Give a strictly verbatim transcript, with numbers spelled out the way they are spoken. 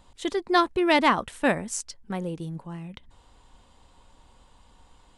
Should it not be read out first? My lady inquired.